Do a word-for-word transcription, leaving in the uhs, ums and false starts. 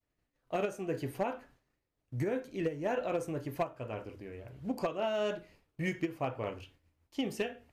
arasındaki fark gök ile yer arasındaki fark kadardır diyor yani. Bu kadar büyük bir fark vardır. Kimse